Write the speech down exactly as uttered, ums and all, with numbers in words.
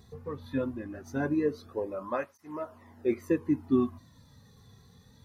Proporción de las áreas con la máxima exactitud.